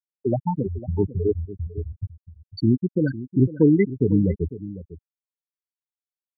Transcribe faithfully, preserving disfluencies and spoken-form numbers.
la fare della bocca significa il folletto della